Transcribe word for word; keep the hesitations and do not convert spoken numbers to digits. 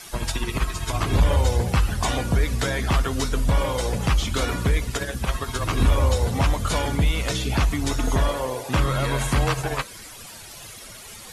I'm a big bag hunter with the bow. She got a big bag, never drop it low. Mama called me and she happy with the grow. Never ever fall for it.